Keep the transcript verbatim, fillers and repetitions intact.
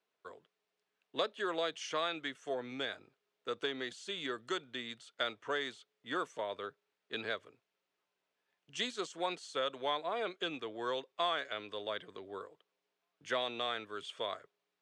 world. Let your light shine before men, that they may see your good deeds and praise your Father in heaven. Jesus once said, while I am in the world, I am the light of the world. John nine, verse five.